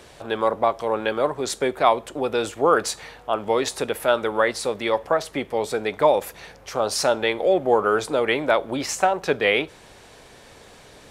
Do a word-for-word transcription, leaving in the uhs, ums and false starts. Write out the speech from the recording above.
Nemor Bakor Nemor, who spoke out with his words on voice to defend the rights of the oppressed peoples in the Gulf, transcending all borders, noting that we stand today